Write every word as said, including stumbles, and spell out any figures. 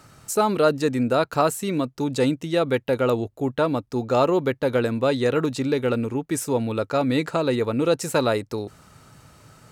ಅಸ್ಸಾಂ ರಾಜ್ಯದಿಂದ ಖಾಸಿ ಮತ್ತು ಜೈಂತಿಯಾ ಬೆಟ್ಟಗಳ ಒಕ್ಕೂಟ ಮತ್ತು ಗಾರೋ ಬೆಟ್ಟಗಳೆಂಬ ಎರಡು ಜಿಲ್ಲೆಗಳನ್ನು ರೂಪಿಸುವ ಮೂಲಕ ಮೇಘಾಲಯವನ್ನು ರಚಿಸಲಾಯಿತು.